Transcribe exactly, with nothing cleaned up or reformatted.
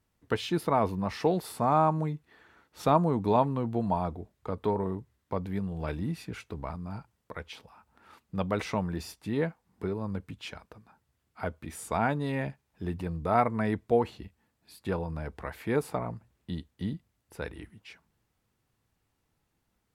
почти сразу нашел самый, самую главную бумагу, которую подвинул Алисе, чтобы она прочла. На большом листе было напечатано: «Описание легендарной эпохи, сделанное профессором И И Царевичем».